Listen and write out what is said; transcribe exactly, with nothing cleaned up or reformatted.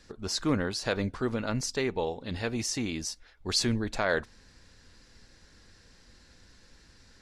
The schooners, having proven unstable in heavy seas, were soon retired.